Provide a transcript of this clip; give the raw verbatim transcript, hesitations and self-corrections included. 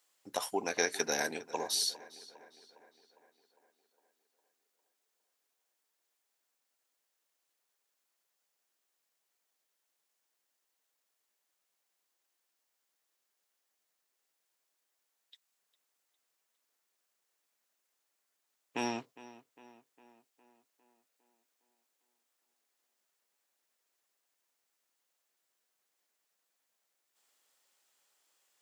أنت أخونا كده كده يعني وخلاص. إمم.